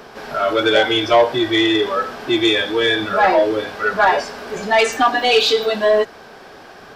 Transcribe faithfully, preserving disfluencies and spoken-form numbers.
Uh, whether that means all P V or P V and wind or right. all wind, whatever right. it is. It's a nice combination when the